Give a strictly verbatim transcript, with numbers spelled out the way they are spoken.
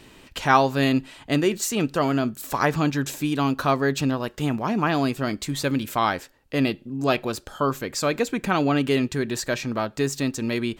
Calvin, and they see him throwing them five hundred feet on coverage, and they're like, damn, why am I only throwing two seventy-five? And it like was perfect. So I guess we kind of want to get into a discussion about distance and maybe